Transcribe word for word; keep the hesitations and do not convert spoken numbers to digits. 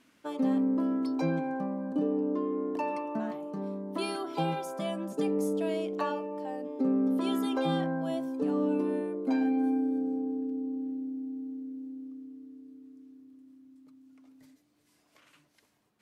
my neck. My few hairs stand stick straight out, confusing it with your breath.